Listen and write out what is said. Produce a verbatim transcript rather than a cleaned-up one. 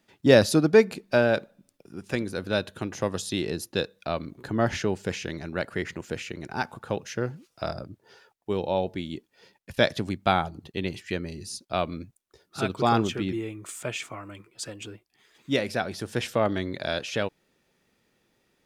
Yeah, so the big uh, things that have led to controversy is that um, commercial fishing and recreational fishing and aquaculture um, will all be effectively banned in H P M As. Um, so the plan would be being fish farming, essentially. Yeah, exactly. So fish farming, uh, shell